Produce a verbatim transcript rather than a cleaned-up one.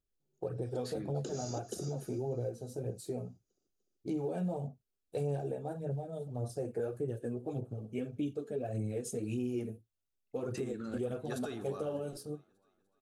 porque creo que es Sí, como que la máxima figura de esa selección. Y bueno, en Alemania, hermano, no sé, creo que ya tengo como que un tiempito que la dejé de seguir, sí, porque no, yo era yo como estoy más que igual, todo eso.